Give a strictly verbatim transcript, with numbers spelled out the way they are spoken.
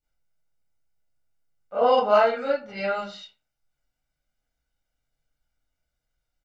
Oh, valha-me Deus.